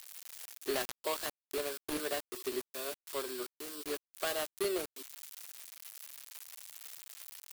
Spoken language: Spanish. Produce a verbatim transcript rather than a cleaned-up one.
Las hojas tienen fibras utilizadas por los indios para fines